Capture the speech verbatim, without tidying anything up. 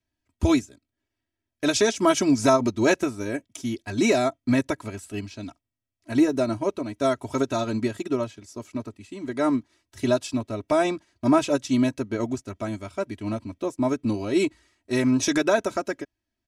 פויזן. אלא שיש משהו מוזר בדואט הזה, כי אליה מתה כבר עשרים שנה. אליה דנה הוטון הייתה כוכבת ה-אר אנד בי הכי גדולה של סוף שנות ה-תשעים, וגם תחילת שנות ה-אלפיים, ממש עד שהיא מתה באוגוסט אלפיים ואחת, בתאונת מטוס, מוות נוראי, שגדעה את אחת